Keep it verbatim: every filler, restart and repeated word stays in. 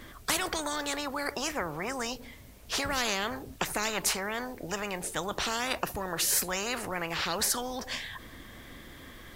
I don't belong anywhere either, really. Here I am, a Thyatiran living in Philippi, a former slave running a household.